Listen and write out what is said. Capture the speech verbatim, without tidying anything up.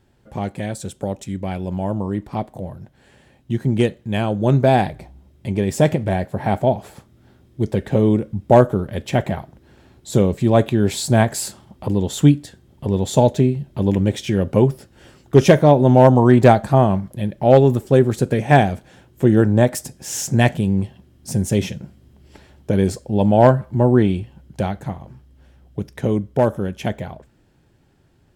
Podcast is brought to you by Lamar Marie Popcorn. You can get now one bag and get a second bag for half off with the code Barker at checkout. So if you like your snacks a little sweet, a little salty, a little mixture of both, go check out lamar marie dot com and all of the flavors that they have for your next snacking sensation. That is lamar marie dot com with code Barker at checkout.